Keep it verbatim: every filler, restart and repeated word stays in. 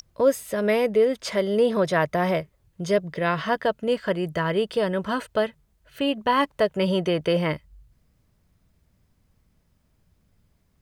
उस समय दिल छलनी हो जाता है जब ग्राहक अपने खरीदारी के अनुभव पर फीडबैक तक नहीं देते हैं।